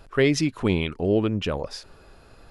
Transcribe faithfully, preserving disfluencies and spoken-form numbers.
Crazy queen, old and jealous.